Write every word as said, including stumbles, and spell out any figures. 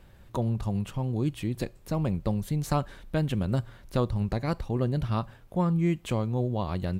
共同創會主席周明棟先生 Benjamin 呢，就同大家討論一下關於在澳華人